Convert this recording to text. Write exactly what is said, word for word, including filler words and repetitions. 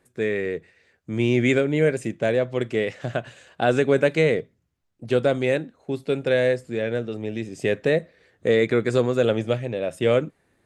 este, mi vida universitaria porque haz de cuenta que yo también justo entré a estudiar en el dos mil diecisiete, eh, creo que somos de la misma generación.